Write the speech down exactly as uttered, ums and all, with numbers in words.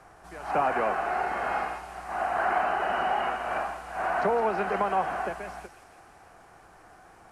Stadion. Tore sind immer noch der beste.